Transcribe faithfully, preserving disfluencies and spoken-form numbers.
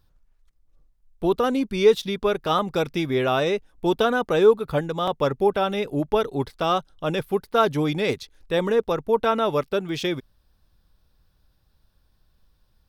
પોતાની પીએચડી પર કામ કરતી વેળાએ પોતાના પ્રયોગખંડમાં પરપોટાને ઉપર ઊઠતા અને ફૂટતા જોઈને જ તેમણે પરપોટાના વર્તન વિશે